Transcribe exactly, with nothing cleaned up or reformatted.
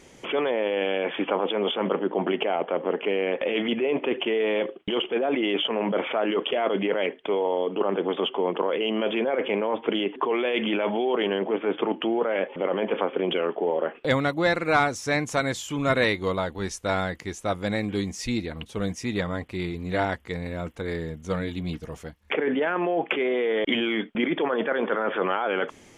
La situazione si sta facendo sempre più complicata perché è evidente che gli ospedali sono un bersaglio chiaro e diretto durante questo scontro e immaginare che i nostri colleghi lavorino in queste strutture veramente fa stringere il cuore. È una guerra senza nessuna regola questa che sta avvenendo in Siria, non solo in Siria ma anche in Iraq e nelle altre zone limitrofe. Crediamo che il diritto umanitario internazionale, la